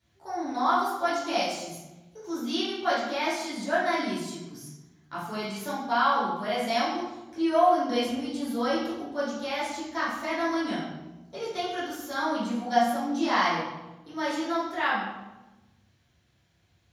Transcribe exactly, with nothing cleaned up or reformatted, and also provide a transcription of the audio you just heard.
com novos podcasts, inclusive podcasts jornalísticos. A Folha de São Paulo, por exemplo, criou em dois mil e dezoito o podcast Café da Manhã. Ele tem produção e divulgação diária. Imagina o trabalho.